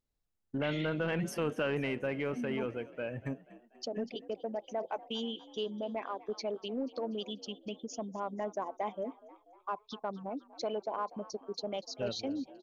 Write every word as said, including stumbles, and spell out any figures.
London तो मैंने सोचा भी नहीं था कि वो सही हो सकता है। चलो ठीक है, तो मतलब अभी गेम में मैं आगे चल रही हूँ, तो मेरी जीतने की संभावना ज्यादा है, आपकी कम है। चलो, तो आप मुझसे पूछो नेक्स्ट चलो, क्वेश्चन।